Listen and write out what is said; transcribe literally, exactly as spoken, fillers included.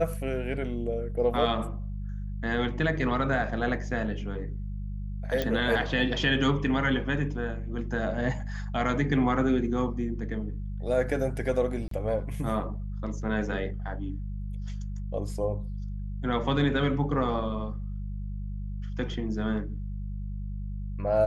لف غير الكرافات. اه انا قلت لك المره ده هخليها لك سهله شويه، عشان حلو انا حلو. عشان عشان أنا جاوبت المره اللي فاتت، فقلت اراضيك المره دي وتجاوب دي انت كمان. لا كده انت كده راجل تمام. اه خلص انا زعيم حبيبي. خلصان. لو فاضي نتقابل بكره، شفتكش من زمان. ما